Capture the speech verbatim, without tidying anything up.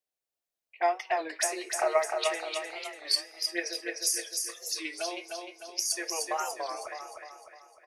Galaxy Arachne is several miles away.